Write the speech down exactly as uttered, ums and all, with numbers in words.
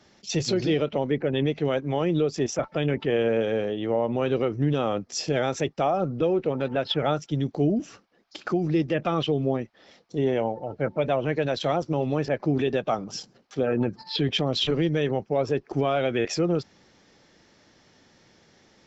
C'est sûr que les retombées économiques vont être moindres. Là, c'est certain là, qu'il euh, va y avoir moins de revenus dans différents secteurs. D'autres, on a de l'assurance qui nous couvre, qui couvre les dépenses au moins. Et on ne fait pas d'argent avec une assurance, mais au moins, ça couvre les dépenses. Là, ceux qui sont assurés, bien, ils vont pouvoir être couverts avec ça. Là.